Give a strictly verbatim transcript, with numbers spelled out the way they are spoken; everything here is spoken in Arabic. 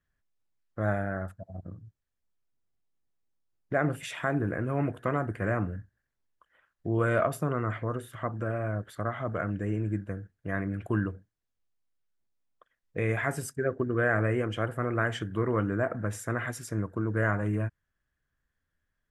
ف... ف... لا مفيش حل، لان هو مقتنع بكلامه. واصلا انا حوار الصحاب ده بصراحة بقى مضايقني جدا يعني من كله. إيه، حاسس كده كله جاي عليا، مش عارف انا اللي عايش الدور ولا لا، بس انا حاسس ان كله جاي عليا.